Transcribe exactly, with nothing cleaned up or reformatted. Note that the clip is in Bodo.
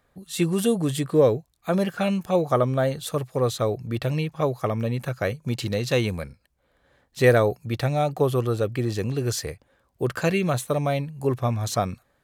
जिगुजौ गुजिगु आव आमिर खान फाव खालामनाय सरफरोशआव बिथांनि फाव खालामनायनि थाखाय मिथिनाय जायोंमोन, जेराव बिथाङा गजल रोजाबगिरिजों लोगोसे उदखारि मास्टारमाइन्ड गुलफाम हासान